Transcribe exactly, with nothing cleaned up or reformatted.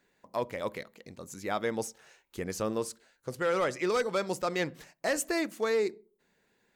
Ok, ok, ok. Entonces ya vemos quiénes son los conspiradores. Y luego vemos también, este fue